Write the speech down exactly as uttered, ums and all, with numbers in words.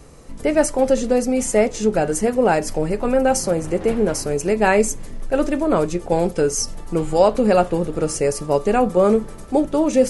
teve as contas de dois mil e sete julgadas regulares com recomendações e determinações legais pelo Tribunal de Contas. No voto, o relator do processo, Walter Albano, multou o gestor